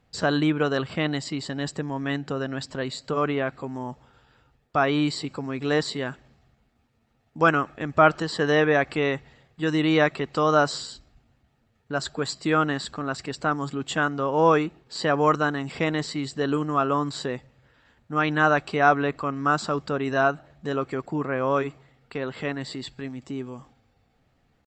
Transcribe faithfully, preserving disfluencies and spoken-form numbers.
al libro del Génesis en este momento de nuestra historia como país y como iglesia? Bueno, en parte se debe a que yo diría que todas las cuestiones con las que estamos luchando hoy se abordan en Génesis del uno al once. No hay nada que hable con más autoridad de lo que ocurre hoy que el Génesis primitivo.